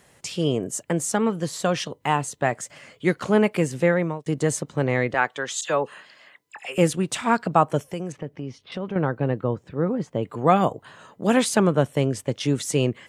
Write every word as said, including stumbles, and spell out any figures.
teens and some of the social aspects. Your clinic is very multidisciplinary, doctor. So as we talk about the things that these children are going to go through as they grow, what are some of the things that you've seen